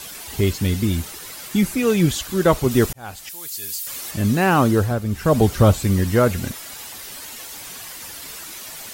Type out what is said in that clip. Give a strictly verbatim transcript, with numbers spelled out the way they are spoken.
case may be, you feel you've screwed up with your past choices, and now you're having trouble trusting your judgment.